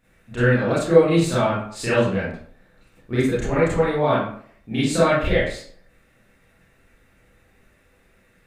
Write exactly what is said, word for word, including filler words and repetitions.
during the Let's Go Nissan sales event. Leads the twenty twenty-one Nissan Kicks